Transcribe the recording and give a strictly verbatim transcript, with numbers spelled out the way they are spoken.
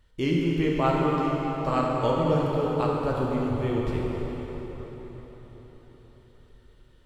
এই রূপে পার্বতী তাঁর অবিবাহিত আত্মা যোগিনী হয়ে ওঠে।